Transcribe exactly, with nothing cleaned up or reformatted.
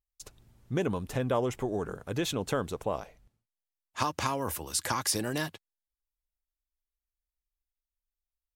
Minimum ten dollars per order. Additional terms apply. How powerful is Cox Internet?